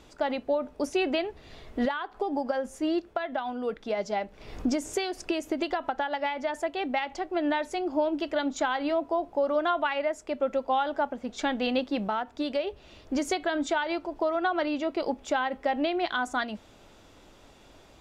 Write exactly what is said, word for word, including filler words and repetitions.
उसका रिपोर्ट उसी दिन रात को गूगल शीट पर डाउनलोड किया जाए, जिससे उसकी स्थिति का पता लगाया जा सके। बैठक में नर्सिंग होम के कर्मचारियों को कोरोना वायरस के प्रोटोकॉल का प्रशिक्षण देने की बात की गई, जिससे कर्मचारियों को कोरोना मरीजों के उपचार करने में आसानी